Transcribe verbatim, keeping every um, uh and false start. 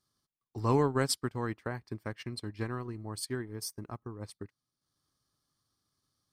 Lower respiratory tract infections are generally more serious than upper respiratory.